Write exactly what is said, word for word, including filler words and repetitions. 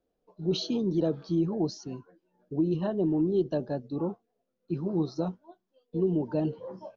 gushyingira byihuse, wihane mumyidagaduro ihuza numugani